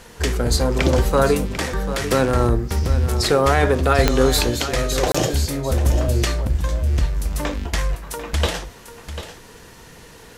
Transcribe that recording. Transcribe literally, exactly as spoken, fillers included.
If I sound a little funny, but um, so I have a diagnosis yet, so let's just see what it does.